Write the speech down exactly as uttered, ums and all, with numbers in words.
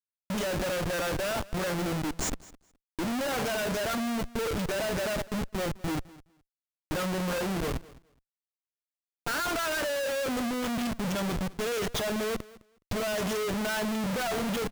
byagaragaraga burahindutse irimo iragaragara nk'uko igaragara kuri profile kugira ngo murayibone ahangaha rero n'ubundi kugira ngo dukoreshe turagiye naniga uburyo